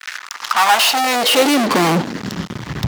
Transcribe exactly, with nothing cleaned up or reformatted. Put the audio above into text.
А ваша вечеринка?